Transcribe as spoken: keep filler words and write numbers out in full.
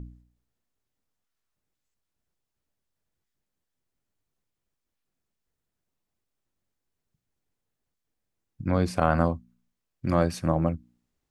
Oui, ça n'a rien à voir. Ouais, c'est normal.